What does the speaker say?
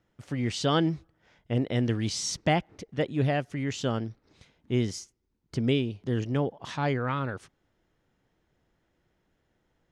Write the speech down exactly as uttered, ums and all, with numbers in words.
for your son and, and the respect that you have for your son is, to me, there's no higher honor.